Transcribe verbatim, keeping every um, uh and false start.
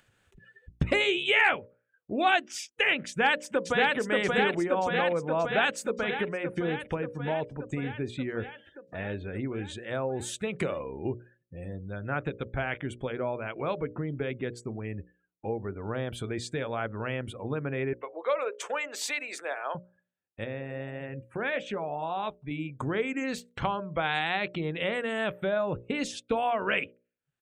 P U! What stinks? That's the Baker that's Mayfield the, we all the, know and love. The, that's the Baker that's Mayfield that's played for multiple the, teams this year as uh, he was El Stinko. And uh, not that the Packers played all that well, but Green Bay gets the win over the Rams, so they stay alive. The Rams eliminated. But we'll go to the Twin Cities now. And fresh off the greatest comeback in N F L history.